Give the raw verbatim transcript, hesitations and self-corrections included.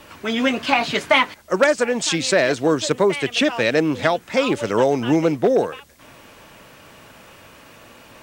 when you wouldn't cash your stamp. Residents, she says, were supposed to chip in and help pay for their own room and board.